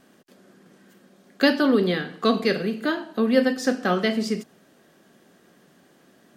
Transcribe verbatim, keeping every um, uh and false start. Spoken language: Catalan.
Catalunya, com que és rica, hauria d'acceptar el dèficit